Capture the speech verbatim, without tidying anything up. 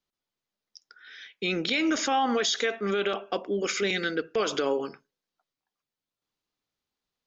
Yn gjin gefal mei sketten wurde op oersfleanende postdogen.